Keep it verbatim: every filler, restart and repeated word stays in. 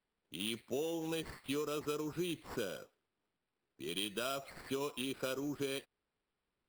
и полностью разоружиться, передав все их оружие